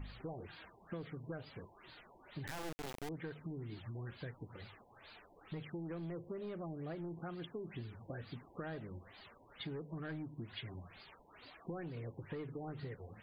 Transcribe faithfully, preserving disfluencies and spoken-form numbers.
life, social justice, and how we will engage our communities more effectively. Make sure you don't miss any of our enlightening conversations by subscribing to it on our YouTube channel. Join me at the Faith Blind Table